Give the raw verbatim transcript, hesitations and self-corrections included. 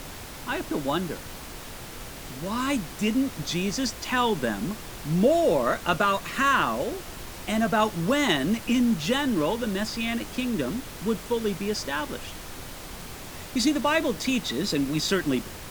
I have to wonder, why didn't Jesus tell them more about how and about when, in general, the Messianic kingdom would fully be established? You see, the Bible teaches, and we certainly